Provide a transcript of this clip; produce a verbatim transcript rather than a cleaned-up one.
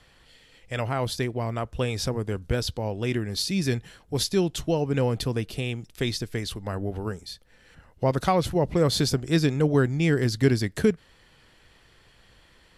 And Ohio State, while not playing some of their best ball later in the season, was still twelve and oh until they came face-to-face with my Wolverines. While the college football playoff system isn't nowhere near as good as it could,